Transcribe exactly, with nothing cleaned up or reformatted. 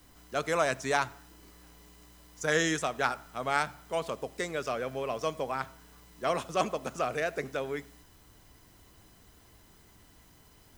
有幾耐日子啊？四十日係咪啊？剛才讀經嘅時候有冇留心讀啊？有留心讀嘅時候，你一定就會